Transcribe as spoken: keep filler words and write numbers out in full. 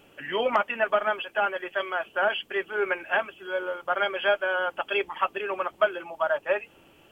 اليوم عطينا البرنامج نتاعنا اللي ثم ستاج بريفو من امس. البرنامج هذا تقريبا محضرينه من قبل المباراه هذه،